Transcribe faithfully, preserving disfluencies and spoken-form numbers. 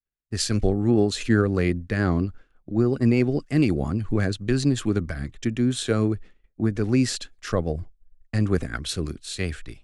The simple rules here laid down will enable anyone who has business with a bank to do so with the least trouble and with absolute safety.